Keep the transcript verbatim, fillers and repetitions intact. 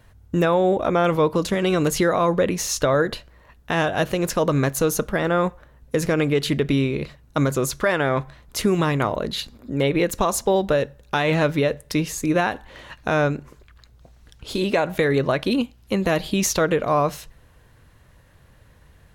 no amount of vocal training, unless you're already start at, I think it's called a mezzo-soprano, is going to get you to be a mezzo-soprano, to my knowledge. Maybe it's possible, but I have yet to see that. Um, he got very lucky in that he started off